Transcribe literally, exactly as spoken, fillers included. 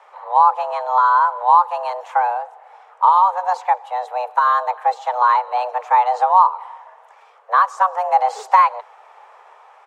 walking in love, walking in truth. All through the scriptures we find the Christian life being portrayed as a walk, not something that is stagnant.